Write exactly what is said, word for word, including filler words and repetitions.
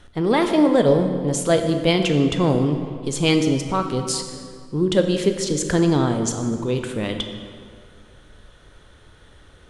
And laughing a little, in a slightly bantering tone, his hands in his pockets, Rouletabille fixed his cunning eyes on the great Fred.